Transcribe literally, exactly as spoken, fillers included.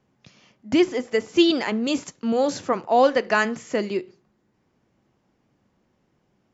This is the scene I missed most from all the guns salute.